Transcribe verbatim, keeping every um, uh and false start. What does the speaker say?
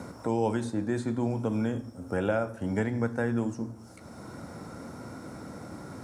તો હવે સીધે સીધું હું તમને પહેલાં ફિંગરિંગ બતાવી દઉં છું.